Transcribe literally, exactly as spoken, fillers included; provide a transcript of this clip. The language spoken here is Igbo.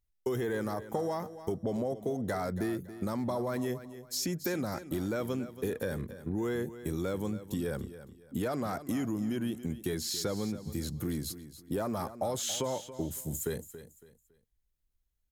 Ohere na-akọwa okpomọkụ ga-adị na mbawanye site na eleven a m ruo eleven p m ya na iru mmiri nke seven degrees ya na ọsọ ofufe.